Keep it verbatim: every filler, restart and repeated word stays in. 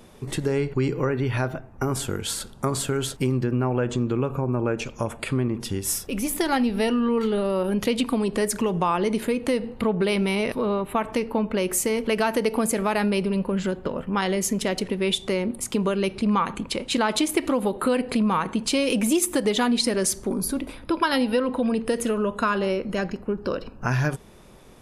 Today we already have answers, answers in the knowledge, in the local knowledge of communities. Există la nivelul uh, întregii comunități globale diferite probleme uh, foarte complexe legate de conservarea mediului înconjurător, mai ales în ceea ce privește schimbările climatice. Și la aceste provocări climatice există deja niște răspunsuri, tocmai la nivelul comunităților locale de agricultori. I have